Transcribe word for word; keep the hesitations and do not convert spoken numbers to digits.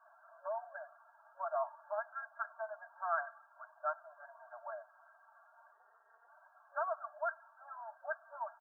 Roman put a hundred percent of his time with nothing getting in the way. Some of the worst, worst